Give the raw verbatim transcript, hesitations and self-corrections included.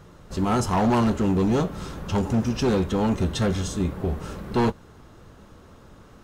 하지만 사, 오만 원 정도면 정품 추출 액정을 교체하실 수 있고 또